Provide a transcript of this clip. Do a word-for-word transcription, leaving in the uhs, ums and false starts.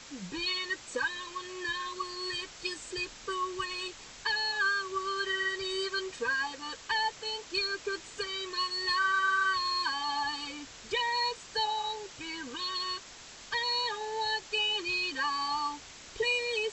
Been a time when I will let you slip away. I wouldn't even try, but I think you could save my life. Just don't give up, I'm working it out. Please